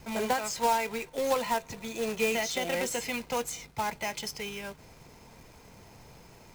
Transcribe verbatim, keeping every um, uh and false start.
And that's why we all have to be engaged. De aceea trebuie să fim toți parte a acestui